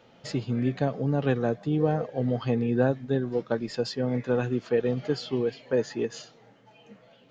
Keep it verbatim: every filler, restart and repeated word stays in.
Análisis indica una relativa homogeneidad de vocalización entre las diferentes subespecies.